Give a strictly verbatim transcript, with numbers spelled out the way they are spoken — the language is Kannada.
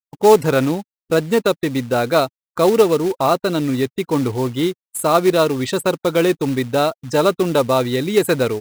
ವೃಕೋಧರನು ಪ್ರಜ್ಞೆ ತಪ್ಪಿ ಬಿದ್ದಾಗ ಕೌರವರು ಆತನನ್ನು ಎತ್ತಿಕೊಂಡು ಹೋಗಿ ಸಾವಿರಾರು ವಿಷಸರ್ಪಗಳೇ ತುಂಬಿದ್ದ ಜಲತುಂಡ ಬಾವಿಯಲ್ಲಿ ಎಸೆದರು.